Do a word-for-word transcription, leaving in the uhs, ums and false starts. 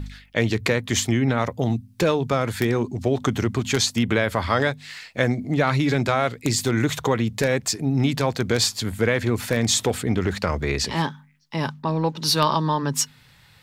En je kijkt dus nu naar ontelbaar veel wolkendruppeltjes die blijven hangen. En ja, hier en daar is de luchtkwaliteit niet al te best. Vrij veel fijn stof in de lucht aanwezig. Ja, ja, maar we lopen dus wel allemaal met